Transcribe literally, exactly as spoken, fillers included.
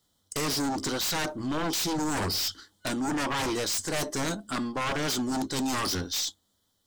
És un traçat molt sinuós, en una vall estreta amb vores muntanyoses.